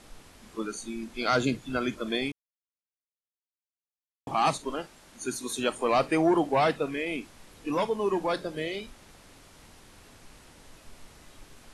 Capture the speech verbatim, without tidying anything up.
coisa assim. Tem a Argentina ali também. Churrasco, né? Não sei se você já foi lá. Tem o Uruguai também. E logo no Uruguai também